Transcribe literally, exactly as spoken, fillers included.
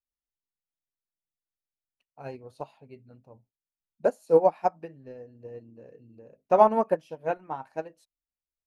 أيوه صح جدًا طبعًا. بس هو حَب ال ال ال ال طبعًا هو كان شغّال مع خالد ص